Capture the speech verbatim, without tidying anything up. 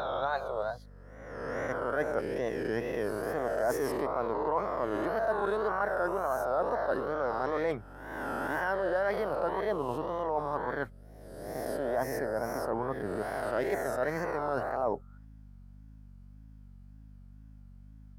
Ya alguien está corriendo, nosotros no lo vamos a correr. Ya se verán algunos que hay que pensar en ese tema de lado.